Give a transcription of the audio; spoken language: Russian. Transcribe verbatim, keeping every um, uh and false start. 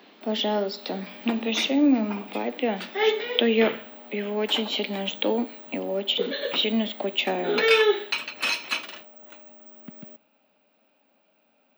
Пожалуйста, напиши моему папе, что я его очень сильно жду и очень сильно скучаю.